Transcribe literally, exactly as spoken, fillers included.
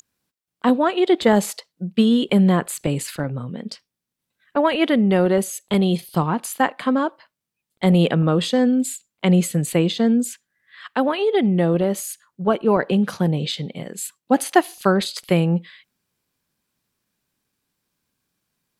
I want you to just be in that space for a moment. I want you to notice any thoughts that come up, any emotions, any sensations. I want you to notice what your inclination is. What's the first thing